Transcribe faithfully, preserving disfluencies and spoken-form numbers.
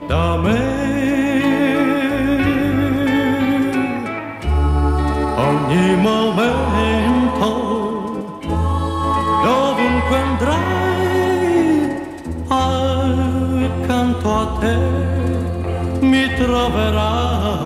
Dame ogni momento dovunque andrai, accanto a te mi troverai.